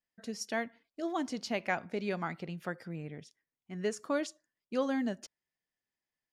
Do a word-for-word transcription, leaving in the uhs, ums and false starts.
To start, you'll want to check out Video Marketing for Creators. In this course, you'll learn a